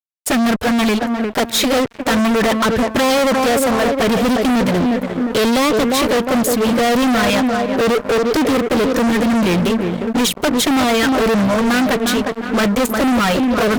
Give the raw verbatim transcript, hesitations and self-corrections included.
സന്ദർഭങ്ങളിൽ കക്ഷികൾ തങ്ങളുടെ അഭിപ്രായ വ്യത്യാസങ്ങൾ പരിഹരിക്കുന്നതിനും എല്ലാ കക്ഷികൾക്കും സ്വീകാര്യമായ ഒരു ഒത്തുതീർപ്പിലെത്തുന്നതിനും വേണ്ടി നിഷ്പക്ഷമായ ഒരു മൂന്നാം കക്ഷി മധ്യസ്ഥനുമായി പ്രവർത്തിക്കുന്നു.